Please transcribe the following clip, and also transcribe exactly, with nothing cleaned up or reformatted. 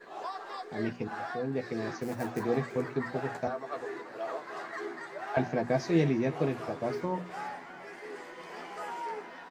a mi generación y a generaciones anteriores, porque un poco estábamos acostumbrados al fracaso y a lidiar con el fracaso